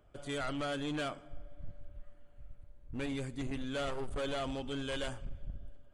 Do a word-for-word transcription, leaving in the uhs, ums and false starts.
أعمالنا من يهده الله فلا مضل له